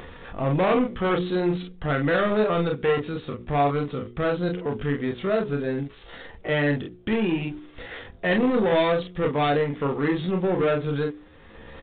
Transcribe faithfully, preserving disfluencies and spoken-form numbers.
Among persons primarily on the basis of province of present or previous residence, and B, any laws providing for reasonable residence